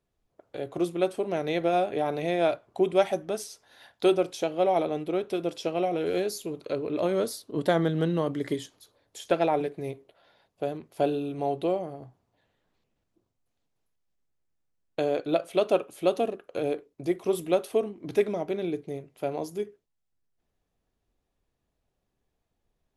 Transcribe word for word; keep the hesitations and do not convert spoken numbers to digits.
كروس بلاتفورم يعني ايه بقى؟ يعني هي كود واحد بس، تقدر تشغله على الاندرويد، تقدر تشغله على الاي اس والاي او اس، وتعمل منه ابلكيشنز تشتغل على الاثنين. فاهم؟ فالموضوع آه لا، فلاتر فلاتر آه دي كروس بلاتفورم بتجمع بين الاثنين. فاهم قصدي؟